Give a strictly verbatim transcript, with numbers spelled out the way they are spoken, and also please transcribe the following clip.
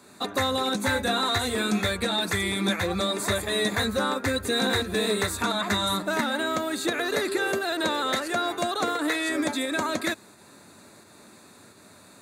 طلعت دايم مقاديم علم صحيح ثابت في إصحاحه. أنا وشعري كلنا يا إبراهيم جيناك